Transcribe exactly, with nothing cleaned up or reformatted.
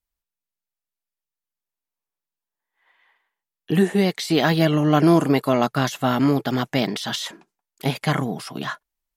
Lyhyeksi ajellulla nurmikolla kasvaa muutama pensas, ehkä ruusuja.